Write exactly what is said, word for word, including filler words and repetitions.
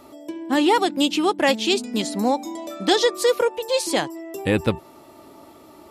А я вот ничего прочесть не смог. Даже цифру пятьдесят. Это